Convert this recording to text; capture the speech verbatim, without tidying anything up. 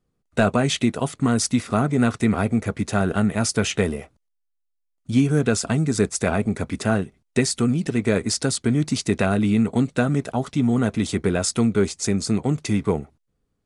Dabei steht oftmals die Frage nach dem Eigenkapital an erster Stelle. Je höher das eingesetzte Eigenkapital, desto niedriger ist das benötigte Darlehen und damit auch die monatliche Belastung durch Zinsen und Tilgung.